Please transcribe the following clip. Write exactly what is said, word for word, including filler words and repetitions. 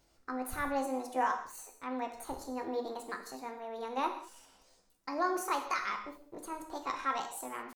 our metabolism has dropped and we're potentially not moving as much as when we were younger. Alongside that, we tend to pick up habits around